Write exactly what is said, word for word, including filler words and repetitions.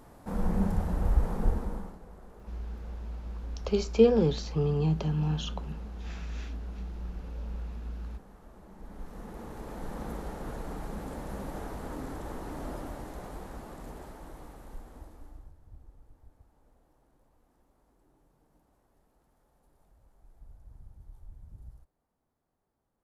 ты сделаешь за меня домашку?